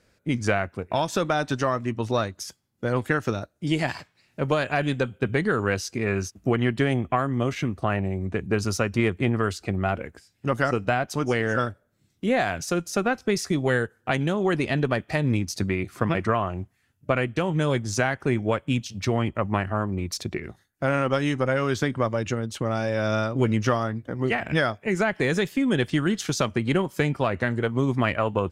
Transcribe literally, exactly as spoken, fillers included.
Exactly. Also bad to draw on people's legs. They don't care for that. Yeah. But I mean, the, the bigger risk is when you're doing arm motion planing, that there's this idea of inverse kinematics. Okay. So that's What's where, sure. yeah. So, so that's basically where I know where the end of my pen needs to be from mm-hmm. my drawing, but I don't know exactly what each joint of my arm needs to do. I don't know about you, but I always think about my joints when I, uh, when you're drawing. And move. Yeah, yeah, exactly. As a human, if you reach for something, you don't think like, I'm going to move my elbow